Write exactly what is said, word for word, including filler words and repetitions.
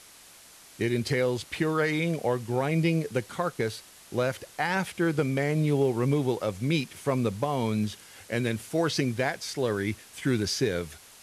It entails pureeing or grinding the carcass left after the manual removal of meat from the bones and then forcing that slurry through the sieve.